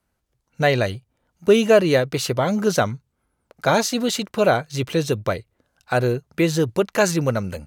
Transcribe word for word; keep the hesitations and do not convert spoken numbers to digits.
नायलाय, बै गारिआ बेसेबां गोजाम! गासिबो सीटफोरा जिफ्लेजोब्बाय आरो बे जोबोद गाज्रि मोनामदों!